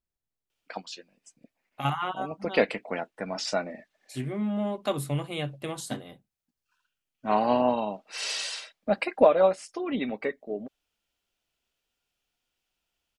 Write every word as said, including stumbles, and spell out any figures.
かもしれないですね。あの時ああ、は結構やってましたね。自分も多分その辺やってましたね。ああ。まあ、結構あれはストーリーも結構